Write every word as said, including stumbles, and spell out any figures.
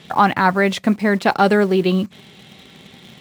on average compared to other leading